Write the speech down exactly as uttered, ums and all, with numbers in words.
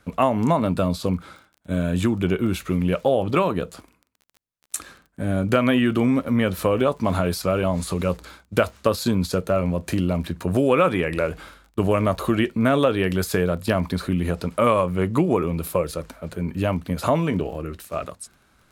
en annan än den som eh, gjorde det ursprungliga avdraget. Eh, denna E U-dom medförde att man här i Sverige ansåg att detta synsätt även var tillämpligt på våra regler, då våra nationella regler säger att jämkningsskyldigheten övergår under förutsättning att en jämkningshandling då har utfärdats.